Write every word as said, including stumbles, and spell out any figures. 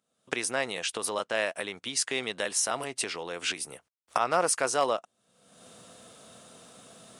Признание, что золотая олимпийская медаль самая тяжелая в жизни. Она рассказала